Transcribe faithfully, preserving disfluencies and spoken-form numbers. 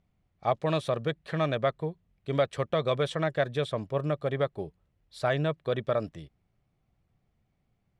ଆପଣ ସର୍ବେକ୍ଷଣ ନେବାକୁ କିମ୍ବା ଛୋଟ ଗବେଷଣା କାର୍ଯ୍ୟ ସମ୍ପୂର୍ଣ୍ଣ କରିବାକୁ ସାଇନ୍ ଅପ୍ କରିପାରନ୍ତି ।